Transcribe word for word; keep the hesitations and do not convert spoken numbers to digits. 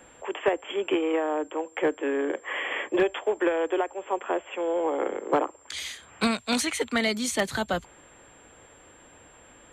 coup de fatigue et euh, donc de, de troubles de la concentration. Euh, voilà. On, on sait que cette maladie s'attrape après